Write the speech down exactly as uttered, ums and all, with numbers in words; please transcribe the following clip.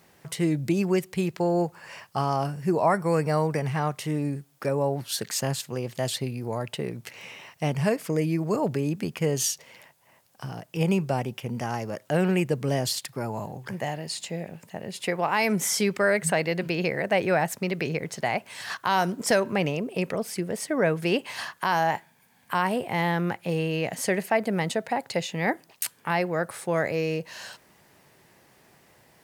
to be with people uh, who are growing old and how to grow old successfully if that's who you are too. And hopefully you will be, because uh, anybody can die, but only the blessed grow old. That is true. That is true. Well, I am super excited to be here, that you asked me to be here today. Um, so my name, April Suva-Serovi. Uh, I am a certified dementia practitioner. I work for a